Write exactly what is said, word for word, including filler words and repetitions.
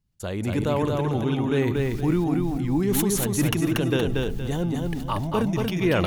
സൈനിക താവളത്തിന് മുകളിലൂടെ ഒരു ഒരു യു എഫ് ഒ സഞ്ചരിക്കുന്നത് കണ്ട് ഞാൻ ഞാൻ അമ്പരന്നിരിക്കുകയാണ്.